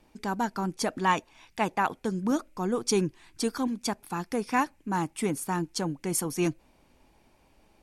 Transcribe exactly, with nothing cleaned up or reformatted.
cáo bà con chậm lại, cải tạo từng bước có lộ trình, chứ không chặt phá cây khác mà chuyển sang trồng cây sầu riêng.